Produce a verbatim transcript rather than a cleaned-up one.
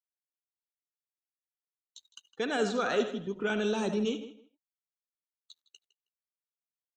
Kana zuwa aiki duk ranar Lahadi ne?